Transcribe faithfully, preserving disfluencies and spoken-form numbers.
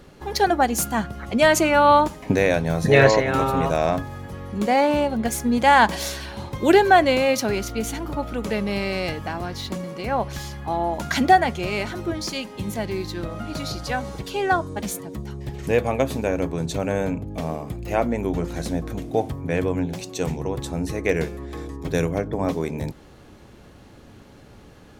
홍찬호 바리스타, 안녕하세요. 네, 안녕하세요. 안녕하세요. 반갑습니다. 네, 반갑습니다. 오랜만에 저희 에스비에스 한국어 프로그램에 나와주셨는데요. 어, 간단하게 한 분씩 인사를 좀 해주시죠. 우리 케일러 바리스타부터. 네, 반갑습니다, 여러분. 저는 어, 대한민국을 가슴에 품고 멜번을 기점으로 전 세계를 무대로 활동하고 있는